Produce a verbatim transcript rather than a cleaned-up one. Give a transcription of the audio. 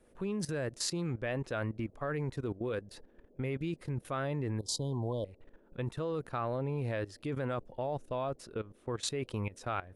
Queens that seem bent on departing to the woods may be confined in the same way, until the colony has given up all thoughts of forsaking its hive.